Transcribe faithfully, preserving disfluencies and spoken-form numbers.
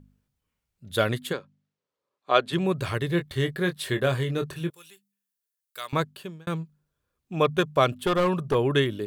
ଜାଣିଚ, ଆଜି ମୁଁ ଧାଡ଼ିରେ ଠିକ୍‌ରେ ଛିଡ଼ା ହେଇନଥିଲି ବୋଲି କାମାକ୍ଷୀ ମ୍ୟା'ମ୍ ମତେ ପାଞ୍ଚ ରାଉଣ୍ଡ ଦଉଡ଼େଇଲେ!